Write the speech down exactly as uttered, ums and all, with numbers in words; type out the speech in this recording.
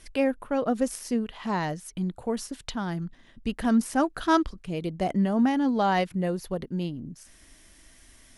scarecrow of a suit has, in course of time, become so complicated that no man alive knows what it means.